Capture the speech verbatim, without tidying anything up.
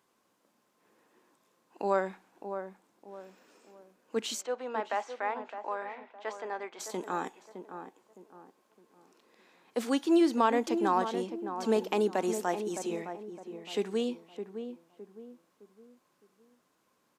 Or, or, or, or, would she still be my best friend, or just another distant aunt? If we can use modern technology to make anybody's life easier, should we? Should we? Should we?